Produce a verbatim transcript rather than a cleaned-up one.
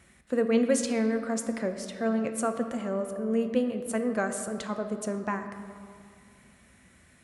For the wind was tearing across the coast, hurling itself at the hills and leaping in sudden gusts on top of its own back.